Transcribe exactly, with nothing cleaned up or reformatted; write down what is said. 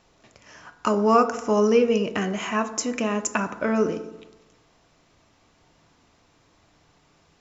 I work for a living and have to get up early.